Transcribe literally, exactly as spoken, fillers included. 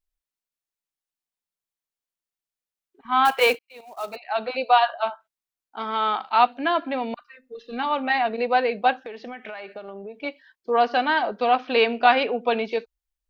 हाँ देखती हूँ, अगली अगली बार अ, हाँ आप ना अपनी मम्मा से भी पूछ लेना, और मैं अगली बार एक बार फिर से मैं ट्राई करूंगी कि थोड़ा सा ना, थोड़ा फ्लेम का ही ऊपर नीचे